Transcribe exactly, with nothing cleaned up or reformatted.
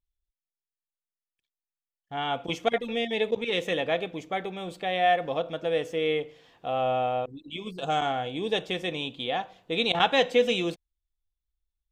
हाँ, पुष्पा टू में मेरे को भी ऐसे लगा कि पुष्पा टू में उसका यार बहुत मतलब ऐसे यूज, हाँ यूज अच्छे से नहीं किया, लेकिन यहाँ पे अच्छे से यूज।